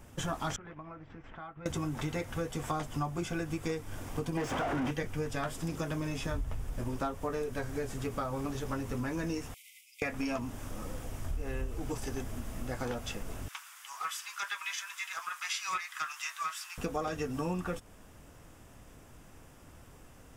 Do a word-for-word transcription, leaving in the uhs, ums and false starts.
আসলে বাংলাদেশে স্টার্ট হয়েছে এবং ডিটেক্ট হয়েছে ফার্স্ট নব্বই সালের দিকে প্রথমে ডিটেক্ট হয়েছে আর্সেনিক কন্টামিনেশন, এবং তারপরে দেখা গেছে যে বাংলাদেশের পানিতে ম্যাঙ্গানিজ ক্যাডমিয়াম উপস্থিতি দেখা যাচ্ছে। তো আর্সেনিক কন্টামিনেশনে যদি আমরা বেশি হই, কারণ যেহেতু আর্সেনিককে বলা হয় যে নোন